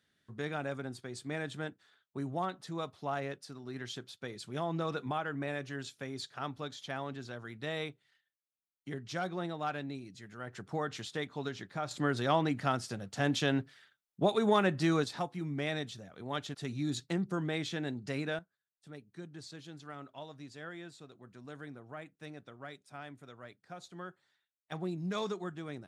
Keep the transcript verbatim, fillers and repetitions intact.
We're big on evidence-based management. We want to apply it to the leadership space. We all know that modern managers face complex challenges every day. You're juggling a lot of needs. Your direct reports, your stakeholders, your customers, they all need constant attention. What we want to do is help you manage that. We want you to use information and data to make good decisions around all of these areas so that we're delivering the right thing at the right time for the right customer. And we know that we're doing that.